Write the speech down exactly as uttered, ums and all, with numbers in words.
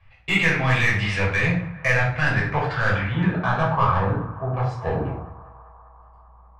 Également élève d'Isabey, elle a peint des portraits à l'huile, à l'aquarelle, au pastel.